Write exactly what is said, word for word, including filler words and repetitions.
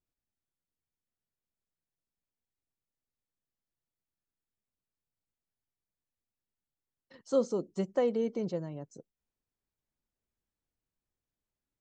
そうそう、絶対れいてんじゃないやつ。